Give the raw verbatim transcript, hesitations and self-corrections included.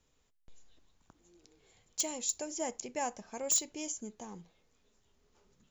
чай что взять ребята хорошие песни там